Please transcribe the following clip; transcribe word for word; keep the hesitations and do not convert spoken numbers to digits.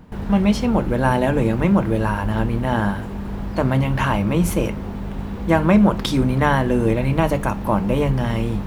มันไม่ใช่หมดเวลาแล้วหรือยังไม่หมดเวลานะครับนิน่าแต่มันยังถ่ายไม่เสร็จยังไม่หมดคิวนิน่าเลยแล้วนิน่าจะกลับก่อนได้ยังไง